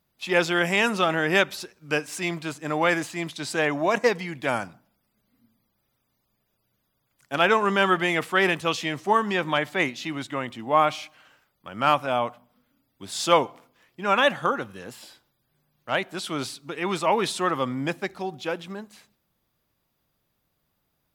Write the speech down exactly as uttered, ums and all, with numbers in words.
She has her hands on her hips that seem to, in a way that seems to say, "What have you done?" And I don't remember being afraid until she informed me of my fate. She was going to wash my mouth out with soap. You know, and I'd heard of this, right? This was, but it was always sort of a mythical judgment.